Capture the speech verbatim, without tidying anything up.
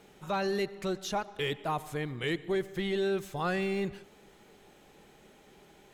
Have a little chat, it often make we feel fine.